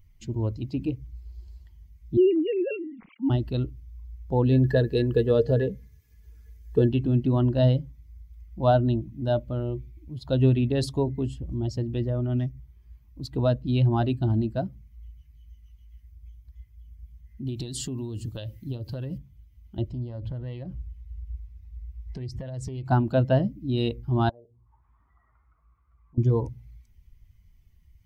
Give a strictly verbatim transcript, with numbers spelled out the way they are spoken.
शुरू होती, ठीक है। माइकल पोलिन करके इनका जो ऑथर है ट्वेंटी ट्वेंटी वन का है। वार्निंग द पर उसका जो रीडर्स को कुछ मैसेज भेजा है उन्होंने। उसके बाद ये हमारी कहानी का डिटेल्स शुरू हो चुका है। ये ऑथर है, आई थिंक ये ऑथर रहेगा। तो इस तरह से ये काम करता है। ये हमारे जो